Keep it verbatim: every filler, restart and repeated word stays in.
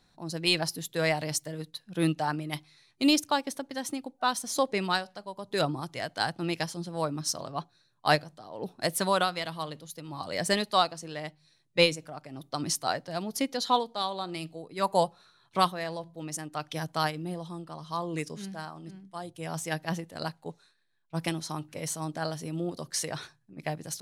on se viivästys, työjärjestelyt, ryntääminen, niin niistä kaikista pitäisi niinku päästä sopimaan, jotta koko työmaa tietää, että no mikä on se voimassa oleva aikataulu. Että se voidaan viedä hallitusti maaliin. Ja se nyt on aika silleen basic-rakennuttamistaitoja. Mutta sitten jos halutaan olla niinku joko rahojen loppumisen takia tai meillä on hankala hallitus, mm, tämä on mm. nyt vaikea asia käsitellä, kun rakennushankkeissa on tällaisia muutoksia, mikä ei pitäisi